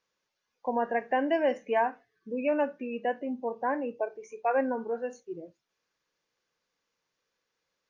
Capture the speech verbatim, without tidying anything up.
Com a tractant de bestiar, duia una activitat important i participava en nombroses fires.